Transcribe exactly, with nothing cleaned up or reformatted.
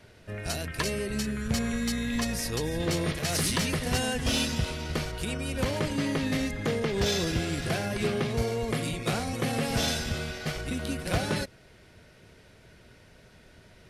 開けるそう確かに君の言う通りだよ今なら生き返る